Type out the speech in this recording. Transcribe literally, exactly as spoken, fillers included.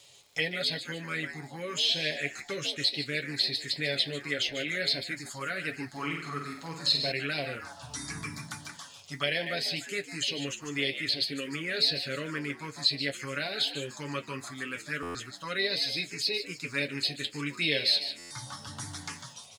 Ένας ακόμα υπουργός εκτός της κυβέρνησης της Νέας Νότιας Ουαλίας, αυτή τη φορά για την πολύκροτη υπόθεση Μπαριλάρο. Η παρέμβαση και της Ομοσπονδιακής Αστυνομίας σε φερόμενη υπόθεση διαφθοράς στο κόμμα των Φιλελευθέρων της Βικτόριας ζήτησε η κυβέρνηση της πολιτείας.